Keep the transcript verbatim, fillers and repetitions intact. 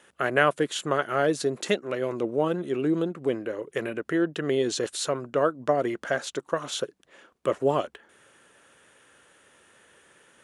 I now fixed my eyes intently on the one illumined window, and it appeared to me as if some dark body passed across it. But what?